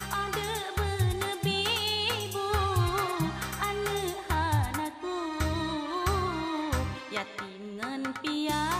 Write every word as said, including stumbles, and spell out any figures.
yatim ngan pia